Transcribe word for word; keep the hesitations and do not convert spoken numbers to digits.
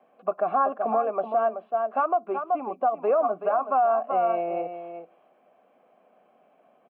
בקהל, כמו למשל, כמה ביצים מותר ביום, אז זהבה